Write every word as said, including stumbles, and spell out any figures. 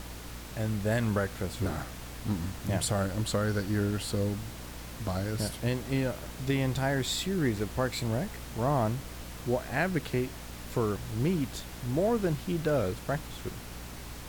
and then breakfast food. Nah. Yeah. I'm sorry. I'm sorry that you're so biased. Yeah. And you know, the entire series of Parks and Rec, Ron will advocate for meat more than he does breakfast food.